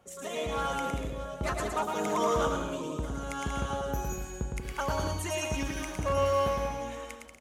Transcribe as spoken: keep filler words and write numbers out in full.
Stay on me, got to pop and hold on me. I wanna take you home.